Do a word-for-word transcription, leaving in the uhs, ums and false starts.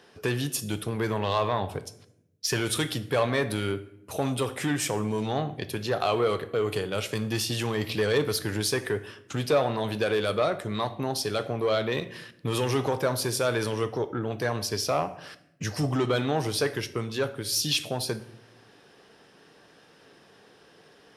T'évites de tomber dans le ravin, en fait. C'est le truc qui te permet de prendre du recul sur le moment et te dire « Ah ouais, ok, ok, là je fais une décision éclairée parce que je sais que plus tard on a envie d'aller là-bas, que maintenant c'est là qu'on doit aller. Nos enjeux court terme c'est ça, les enjeux long terme c'est ça. Du coup, globalement, je sais que je peux me dire que si je prends cette